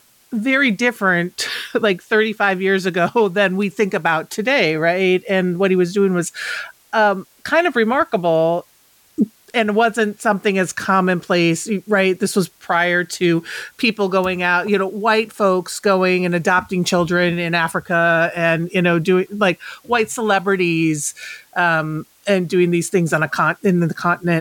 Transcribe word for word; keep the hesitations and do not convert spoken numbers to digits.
very different like thirty-five years ago than we think about today, right? And what he was doing was um, kind of remarkable and wasn't something as commonplace, right? This was prior to people going out, you know, white folks going and adopting children in Africa and, you know, doing like white celebrities um, and doing these things on a con- in the continent